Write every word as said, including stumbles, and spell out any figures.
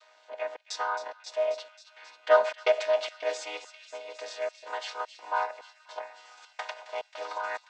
every song on stage. Don't forget to enter your seats. You deserve much more. Mark. Thank you, Mark.